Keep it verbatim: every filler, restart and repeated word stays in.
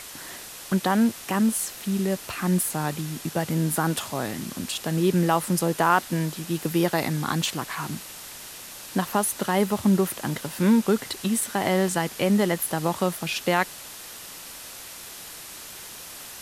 Und dann ganz viele Panzer, die über den Sand rollen. Und daneben laufen Soldaten, die die Gewehre im Anschlag haben. Nach fast drei Wochen Luftangriffen rückt Israel seit Ende letzter Woche verstärkt